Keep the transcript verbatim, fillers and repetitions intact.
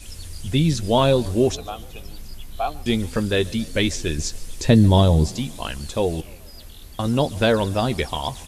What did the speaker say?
These wild water mountains, bounding from their deep bases, ten miles deep I'm told, are not there on thy behalf.